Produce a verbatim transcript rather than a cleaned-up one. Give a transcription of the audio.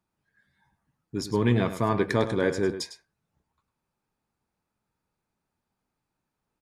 This morning I found a calculated